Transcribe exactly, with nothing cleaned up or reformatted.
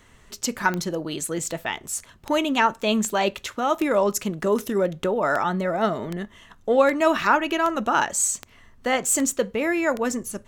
to come to the Weasleys' defense, pointing out things like twelve-year-olds can go through a door on their own or know how to get on the bus. That since the barrier wasn't su-